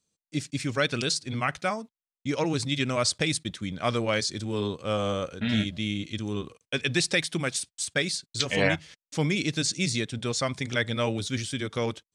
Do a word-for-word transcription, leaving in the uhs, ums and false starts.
if, if you write a list in Markdown, you always need, you know, a space between. Otherwise, it will uh, mm. the the it will. Uh, this takes too much space. So for yeah. me, for me, it is easier to do something like, you know, with Visual Studio Code.